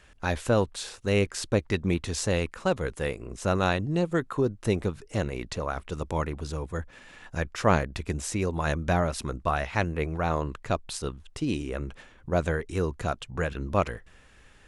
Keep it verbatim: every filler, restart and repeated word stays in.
I felt they expected me to say clever things, and I never could think of any till after the party was over. I tried to conceal my embarrassment by handing round cups of tea and rather ill-cut bread and butter.